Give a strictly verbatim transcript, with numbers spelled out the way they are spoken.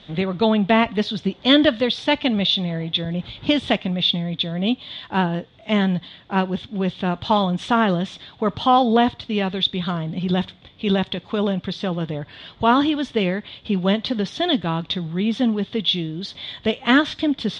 They were going back. This was the end of their second missionary journey, his second missionary journey, uh, and uh, with with uh, Paul and Silas, where Paul left the others behind. He left he left Aquila and Priscilla there. While he was there, he went to the synagogue to reason with the Jews. They asked him to